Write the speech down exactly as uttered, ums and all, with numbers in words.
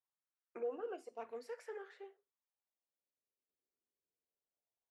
Mais non, mais c'est pas comme ça que ça marchait.